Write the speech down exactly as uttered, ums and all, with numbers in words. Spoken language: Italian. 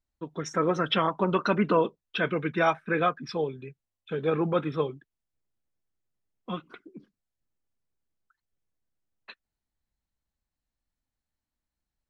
su questa cosa, cioè, quando ho capito, cioè, proprio ti ha fregato i soldi, cioè, ti ha rubato i soldi. Ok.